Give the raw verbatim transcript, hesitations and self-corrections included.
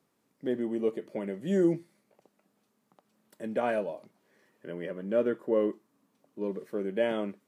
maybe we look at point of view and dialogue. And then we have another quote a little bit further down.